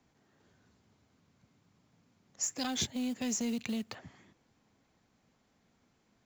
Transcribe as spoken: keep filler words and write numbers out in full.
страшные игры девять лет